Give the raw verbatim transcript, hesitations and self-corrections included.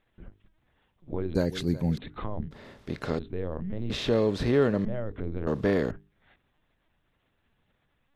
what is actually going to come, because there are many shelves here in America that are bare.